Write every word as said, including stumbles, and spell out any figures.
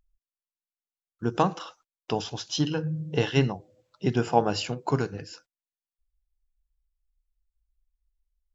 Le peintre, dans son style, est rhénan et de formation colonaise.